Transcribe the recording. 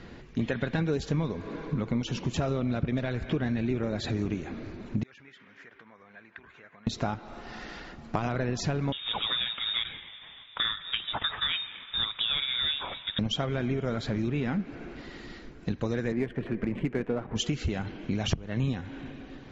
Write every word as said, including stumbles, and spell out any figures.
Interpretando de este modo lo que hemos escuchado en la primera lectura en el libro de la sabiduría, Dios mismo, en cierto modo, en la liturgia, con esta palabra del Salmo, nos habla el libro de la sabiduría, el poder de Dios, que es el principio de toda justicia, y la soberanía,